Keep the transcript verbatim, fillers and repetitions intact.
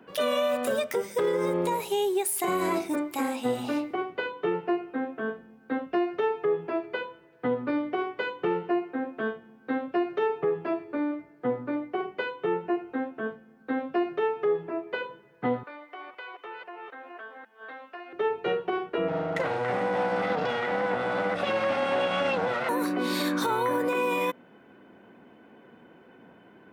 消えてゆく二重よさ二重